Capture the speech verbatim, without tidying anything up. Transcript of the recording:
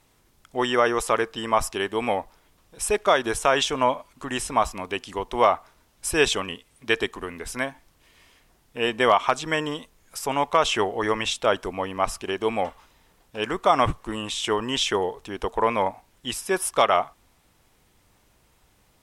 お祝いをされていますけれども、世界で最初のクリスマスの出来事は聖書に出てくるんですね。えー、では初めにその箇所をお読みしたいと思いますけれども、ルカの福音書に章というところのいっ節から